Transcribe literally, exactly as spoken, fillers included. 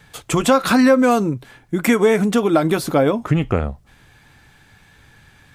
조작하려면 이렇게 왜 흔적을 남겼을까요? 그러니까요.